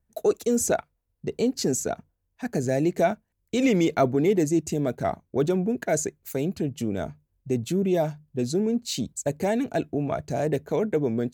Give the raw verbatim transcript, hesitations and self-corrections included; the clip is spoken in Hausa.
haƙoƙinsa da ‘yancinsa. Haka zalika, ilimi abu ne da zai taimaka wajen bunƙasa fahimtar juna da juriya da zumunci tsakanin al'umma tare da kawar da bambance